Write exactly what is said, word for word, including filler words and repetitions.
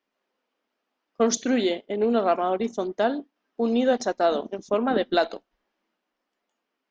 Construye en una rama horizontal un nido achatado, en forma de plato.